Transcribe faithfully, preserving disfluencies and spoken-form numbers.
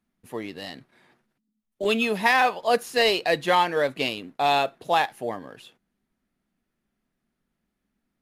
for you then. When you have, let's say, a genre of game, uh, platformers.